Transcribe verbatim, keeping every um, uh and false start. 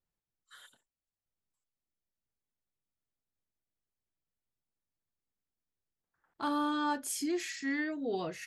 啊，其实我是